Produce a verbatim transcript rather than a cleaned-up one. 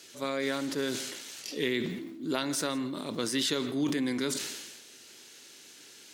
Variante äh, langsam, aber sicher gut in den Griff.